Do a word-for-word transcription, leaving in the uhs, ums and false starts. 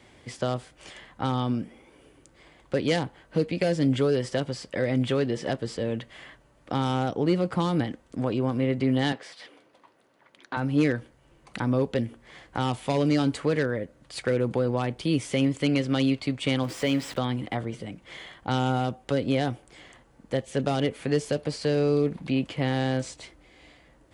stuff. Um, but yeah, hope you guys enjoy this episode or enjoyed this episode. Uh, leave a comment what you want me to do next. I'm here. I'm open. Uh, follow me on Twitter at ScrotoBoyYT. Same thing as my YouTube channel, same spelling and everything. Uh, but yeah, that's about it for this episode. Bcast